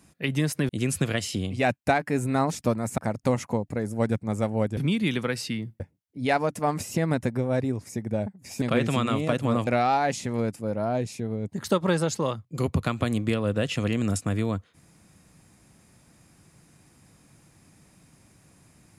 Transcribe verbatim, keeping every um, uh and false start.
Единственный, единственный в России. Я так и знал, что нас картошку производят на заводе. В мире или в России? Я вот вам всем это говорил всегда. Всем поэтому говорите, она, поэтому она... Выращивают, выращивают. Так что произошло? Группа компаний «Белая дача» временно остановила